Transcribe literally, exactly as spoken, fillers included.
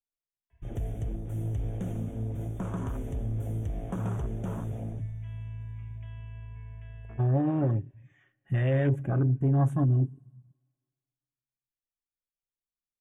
É, é, os caras não têm noção não.